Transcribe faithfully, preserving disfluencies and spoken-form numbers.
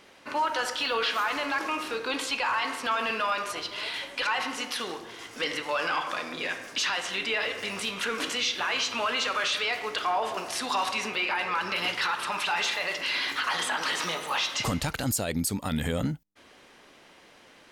Das Kilo Schweinenacken für günstige eins neunundneunzig. Greifen Sie zu. Wenn Sie wollen, auch bei mir. Ich heiße Lydia, bin siebenundfünfzig, leicht mollig, aber schwer gut drauf und suche auf diesem Weg einen Mann, der nicht gerade vom Fleisch fällt. Alles andere ist mir wurscht. Kontaktanzeigen zum Anhören